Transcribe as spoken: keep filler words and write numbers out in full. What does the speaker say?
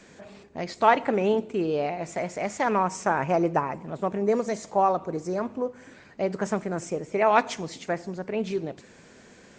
Historicamente, essa, essa é a nossa realidade. Nós não aprendemos na escola, por exemplo, a educação financeira. Seria ótimo se tivéssemos aprendido, né?